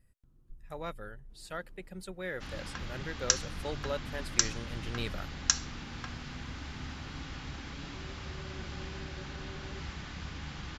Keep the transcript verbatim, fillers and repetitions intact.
However, Sark becomes aware of this and undergoes a full blood transfusion in Geneva.